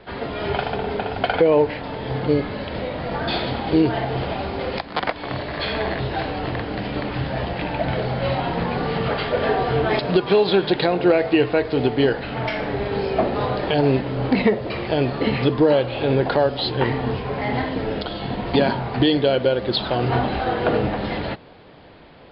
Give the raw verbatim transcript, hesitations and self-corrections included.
Go. Mm. Mm. The pills are to counteract the effect of the beer and and the bread and the carbs. And yeah, being diabetic is fun.